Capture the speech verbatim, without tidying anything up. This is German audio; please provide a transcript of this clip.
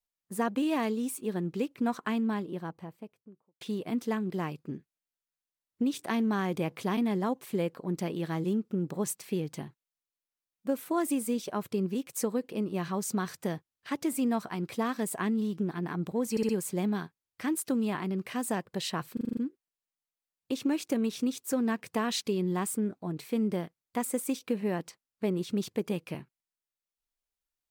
Sabea ließ ihren Blick noch einmal ihrer perfekten Kopie entlang gleiten. Nicht einmal der kleine Laubfleck unter ihrer linken Brust fehlte. Bevor sie sich auf den Weg zurück in ihr Haus machte, hatte sie noch ein klares Anliegen an Ambrosius Lämmer: »Kannst du mir einen Kasak beschaffen? Ich möchte mich nicht so nackt dastehen lassen und finde, dass es sich gehört, wenn ich mich bedecke.«